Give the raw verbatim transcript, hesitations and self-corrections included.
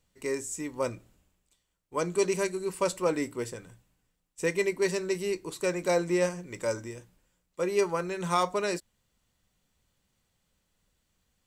कैसी one one को लिखा क्योंकि फर्स्ट वाली इक्वेशन है, सेकेंड इक्वेशन लिखी उसका निकाल दिया निकाल दिया, पर ये वन एंड हाफ है ना,